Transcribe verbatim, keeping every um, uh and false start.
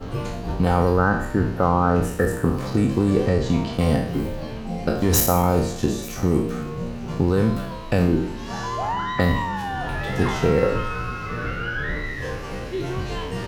Now relax your thighs as completely as you can. Let your thighs just droop, limp and and to the chair.